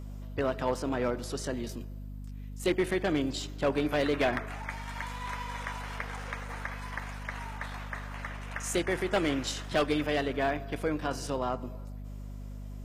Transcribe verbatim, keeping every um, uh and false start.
pela causa maior do socialismo. Sei perfeitamente que alguém vai alegar. Sei perfeitamente que alguém vai alegar que foi um caso isolado.